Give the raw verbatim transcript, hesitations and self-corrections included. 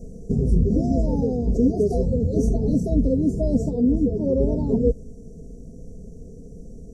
Esta, esta, esta entrevista es a mil por hora.